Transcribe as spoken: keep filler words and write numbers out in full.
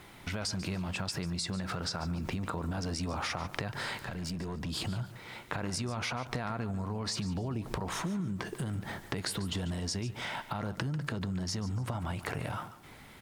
Aș vrea să încheiem această emisiune fără să amintim că urmează ziua a șaptea, care e zi de odihnă, care ziua a șaptea are un rol simbolic profund în textul Genezei, arătând că Dumnezeu nu va mai crea.